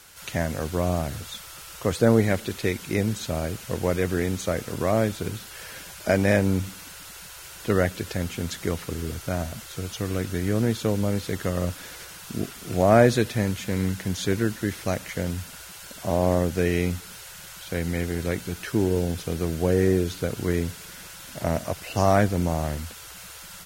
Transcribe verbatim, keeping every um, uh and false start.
can arise. Of course, then we have to take insight, or whatever insight arises, and then direct attention skillfully with that. So it's sort of like the Yoniso Manasikara, wise attention, considered reflection are the, say maybe like the tools or the ways that we uh, apply the mind